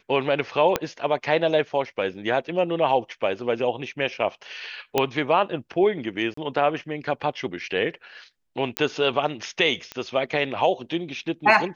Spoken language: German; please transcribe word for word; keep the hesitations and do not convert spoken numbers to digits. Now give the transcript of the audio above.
Und meine Frau isst aber keinerlei Vorspeisen. Die hat immer nur eine Hauptspeise, weil sie auch nicht mehr schafft. Und wir waren in Polen gewesen und da habe ich mir ein Carpaccio bestellt. Und das äh, waren Steaks. Das war kein hauchdünn geschnittenes Ah, Rind,